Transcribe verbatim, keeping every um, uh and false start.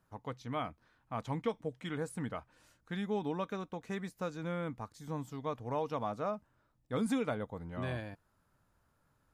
겪었지만 아, 전격 복귀를 했습니다. 그리고 놀랍게도 또 케이비스타즈는 박지수 선수가 돌아오자마자 연승을 달렸거든요. 네.